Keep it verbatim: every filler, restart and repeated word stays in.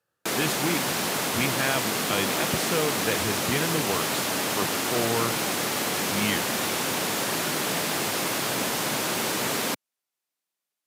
This week, we have an episode that has been in the works for four years.